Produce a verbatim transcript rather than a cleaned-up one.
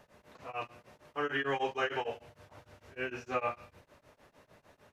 hundred-year-old label is uh,